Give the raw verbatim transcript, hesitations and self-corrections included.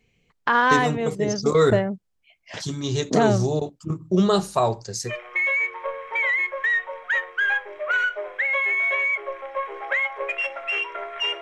Teve Ai, um meu Deus do professor céu. que me Ah, reprovou por uma falta. Você